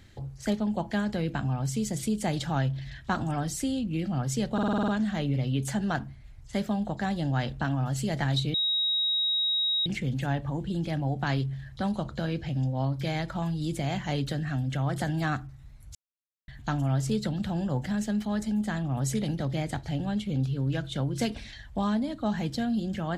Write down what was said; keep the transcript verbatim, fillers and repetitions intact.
西方國家對白俄羅斯實施制裁，白俄羅斯與俄羅斯嘅關關係越嚟越親密。西方國家認為白俄羅斯嘅大選存在普遍嘅舞弊，當局對平和嘅抗議者係進行咗鎮壓。白俄羅斯總統盧卡申科稱讚俄羅斯領導嘅集體安全條約組織，話呢一個係彰顯咗